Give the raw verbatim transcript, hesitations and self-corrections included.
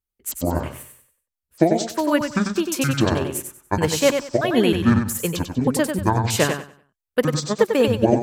Fast forward fifty-two days, and the ship finally moves into port of Yorkshire. But instead of being